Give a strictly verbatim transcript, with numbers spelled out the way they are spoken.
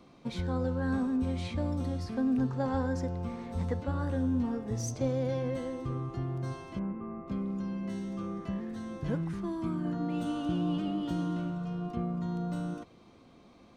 A shawl around your shoulders from the closet at the bottom of the stairs. Look for